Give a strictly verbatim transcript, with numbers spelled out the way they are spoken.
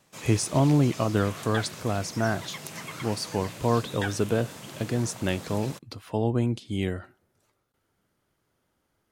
His only other first-class match was for Port Elizabeth against Natal the following year.